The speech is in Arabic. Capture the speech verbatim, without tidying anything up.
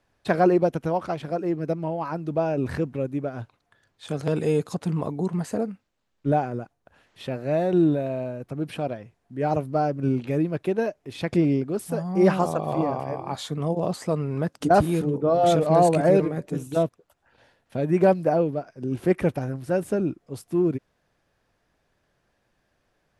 شغال ايه بقى؟ تتوقع شغال ايه ما دام هو عنده بقى الخبرة دي بقى؟ شغال ايه؟ قاتل مأجور مثلا؟ لا لا، شغال آه، طبيب شرعي، بيعرف بقى من الجريمة كده شكل الجثة ايه حصل فيها، اه، فاهمني؟ عشان هو اصلا مات لف كتير ودار، وشاف اه، ناس كتير وعرف ماتت. بالظبط. فدي جامدة قوي بقى، الفكرة بتاعت المسلسل اسطوري.